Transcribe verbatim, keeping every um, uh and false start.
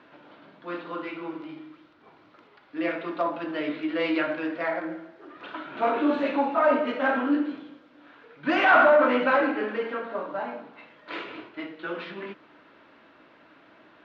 Poi trop dégourdi. L'air tout empenné, l'œil un peu terne. Quand tous ses copains étaient abrutis. Mais avant le réveil, il le mettait en corbeille. C'était un joli.